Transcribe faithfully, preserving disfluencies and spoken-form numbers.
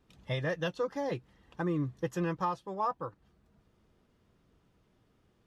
Hey, that, that's okay. I mean, it's an Impossible Whopper.